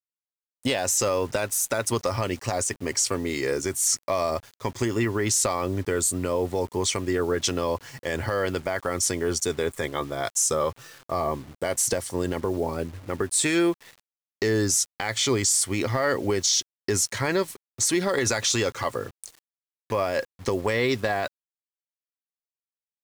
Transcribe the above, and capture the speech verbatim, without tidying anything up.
Yeah, so that's that's what the Honey Classic mix for me is. It's uh completely resung. There's no vocals from the original, and her and the background singers did their thing on that. So um that's definitely number one. Number two is actually Sweetheart, which is kind of Sweetheart is actually a cover. But the way that